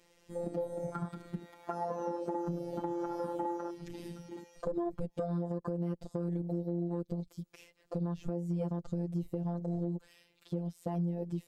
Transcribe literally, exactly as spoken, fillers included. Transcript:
Comment peut-on reconnaître le gourou authentique? Comment choisir entre différents gourous qui enseignent différents